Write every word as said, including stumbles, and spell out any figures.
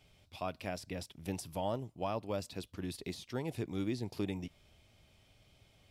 podcast guest Vince Vaughn, Wild West has produced a string of hit movies, including the